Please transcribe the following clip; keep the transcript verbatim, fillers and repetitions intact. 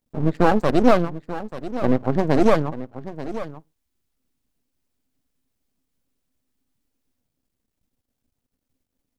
L'année prochaine, ça dégage, hein. L'année prochaine, ça dégage, hein. L'année prochaine, ça dégage, hein.